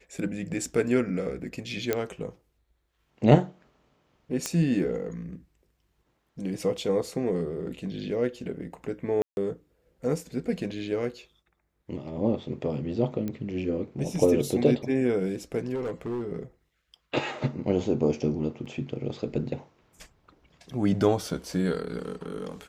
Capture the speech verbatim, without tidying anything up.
C'est la musique d'Espagnol, là, de Kenji Girac, là. Hein? Et si, euh, il avait sorti un son, euh, Kenji Girac, il avait complètement... euh, Ah non, c'était peut-être pas Kenji Girac. Bah ouais, ça me paraît bizarre quand même que du Girac. Mais Bon si, après, c'était le euh, son peut-être, hein. d'été euh, espagnol, un peu... euh. Moi je sais pas, je t'avoue là tout de suite, je saurais pas te dire. Où il danse, tu sais, euh, un